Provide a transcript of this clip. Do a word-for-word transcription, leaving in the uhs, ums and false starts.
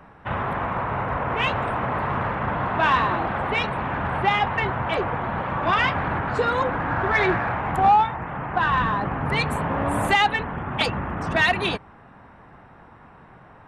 six, five, six, seven, eight. One, two, three, four, five, six, seven, eight. Let's try it again.